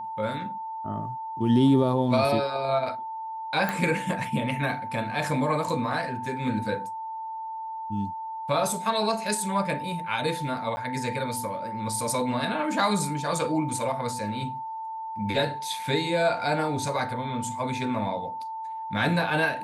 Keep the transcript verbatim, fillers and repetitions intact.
فاهم. اه، واللي يجي بقى هو نصيب. فاخر يعني احنا كان اخر مره ناخد معاه الترم اللي فات. مم. فسبحان الله تحس ان هو كان ايه عارفنا او حاجه زي كده، بس مستصادنا يعني. انا مش عاوز مش عاوز اقول بصراحه، بس يعني ايه، جت فيا انا وسبعه كمان من صحابي شلنا مع بعض، مع ان انا